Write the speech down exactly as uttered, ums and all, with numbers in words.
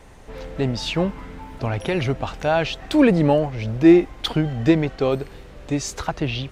L'émission dans laquelle je partage tous les dimanches des trucs, des méthodes, des stratégies